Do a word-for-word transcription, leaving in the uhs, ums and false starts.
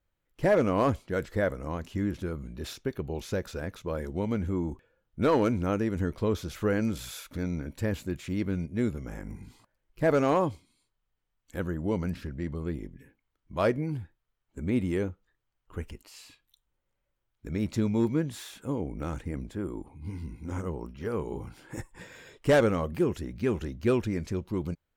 Kavanaugh, Judge Kavanaugh, accused of despicable sex acts by a woman who no one, not even her closest friends, can attest that she even knew the man. Kavanaugh, every woman should be believed. Biden, the media, crickets. The Me Too movements, oh, not him too. Not old Joe. Kavanaugh, guilty, guilty, guilty until proven